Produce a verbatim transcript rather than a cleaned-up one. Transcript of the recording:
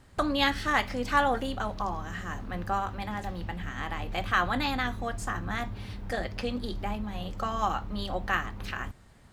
ตรงเนี้ยค่ะคือถ้าเรารีบเอาออกอะค่ะมันก็ไม่น่าจะมีปัญหาอะไรแต่ถามว่าในอนาคตสามารถเกิดขึ้นอีกได้ไหมก็มีโอกาสค่ะ